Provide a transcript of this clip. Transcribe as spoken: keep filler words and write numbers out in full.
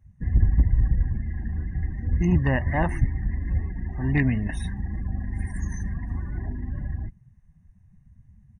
E D F Luminous.